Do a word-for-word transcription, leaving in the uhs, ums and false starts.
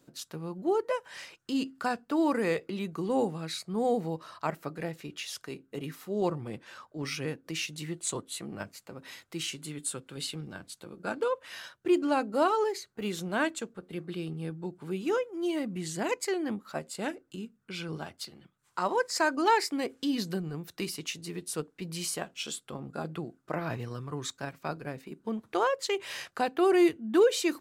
года и которое легло в основу орфографической реформы уже тысяча девятьсот семнадцатого — тысяча девятьсот восемнадцатого годов, предлагалось признать употребление буквы «ё» необязательным, хотя и желательным. А вот согласно изданным в тысяча девятьсот пятьдесят шестом году правилам русской орфографии и пунктуации, которые до сих